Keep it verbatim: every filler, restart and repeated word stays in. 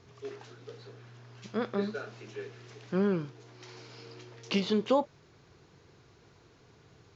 Mm-mm. Mm. Qui sunt top.